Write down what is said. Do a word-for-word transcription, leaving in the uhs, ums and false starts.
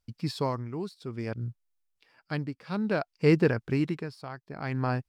die Sorgen loszuwerden. Ein bekannter älterer Prediger sagte einmal: